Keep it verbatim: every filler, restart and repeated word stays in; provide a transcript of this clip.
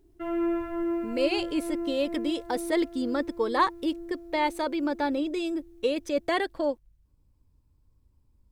में इस केक दी असल कीमत कोला इक पैसा बी मता नेईं देङ! एह् चेतै रक्खो!